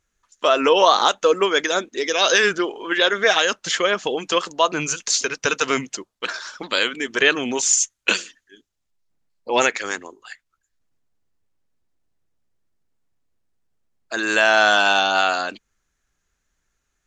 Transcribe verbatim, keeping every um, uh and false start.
فاللي هو قعدت اقول لهم يا جدعان يا جدعان اهدوا مش عارف ايه، عيطت شويه فقمت واخد بعض نزلت اشتريت ثلاثه بيمتو. فاهمني، بريال ونص. وانا كمان والله. لا